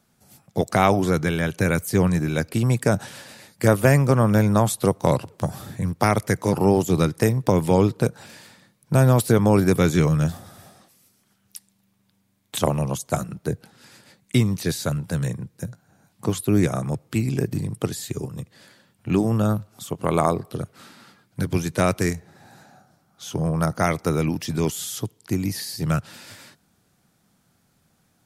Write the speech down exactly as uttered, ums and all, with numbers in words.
o causa delle alterazioni della chimica che avvengono nel nostro corpo, in parte corroso dal tempo, a volte dai nostri amori d'evasione. Ciò nonostante, incessantemente costruiamo pile di impressioni, l'una sopra l'altra, depositate su una carta da lucido sottilissima,